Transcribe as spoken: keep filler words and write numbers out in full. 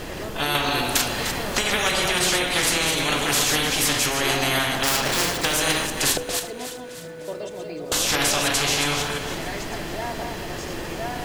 Um, think of it like you do a straight piercing, you want to put a straight piece of jewelry in there. Um, it doesn't stress on the tissue.